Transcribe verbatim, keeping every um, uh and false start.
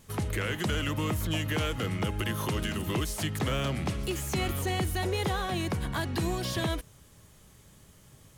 Когда любовь-негаданно приходит в гости к нам, и сердце замирает, а душа